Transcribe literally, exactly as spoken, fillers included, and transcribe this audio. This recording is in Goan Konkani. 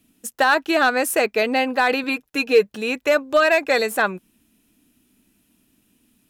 दिसता की हांवें सॅकंड हँड गाडी विकती घेतली तें बरें केलें सामकें.